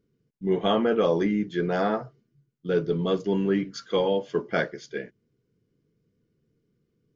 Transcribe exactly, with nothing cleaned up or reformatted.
Muhammad Ali Jinnah led the Muslim League's call for Pakistan.